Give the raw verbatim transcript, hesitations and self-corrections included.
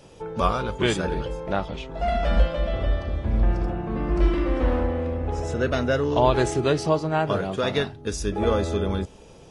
بله خوش سلامت. نه خوش. صدای بنده رو آره صدای سازو نداره. آره تو اگر استودیو آی سلیمانی